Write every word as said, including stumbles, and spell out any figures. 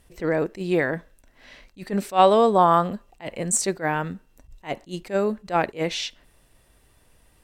throughout the year. You can follow along at Instagram at eco dot ish